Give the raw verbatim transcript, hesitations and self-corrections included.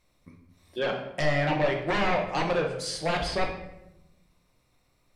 Yeah. And I'm like, well, I'm going to slap some